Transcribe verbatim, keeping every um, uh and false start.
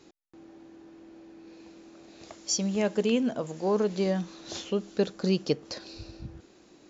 семья грин в городе супер крикет